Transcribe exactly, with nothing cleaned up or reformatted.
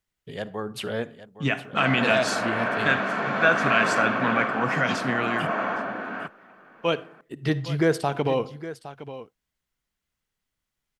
The Edwards, right? The Edwards, yeah, right? I mean, that's, that, that's what I said. One of my coworkers asked me earlier. But did but you guys talk about, did you guys talk about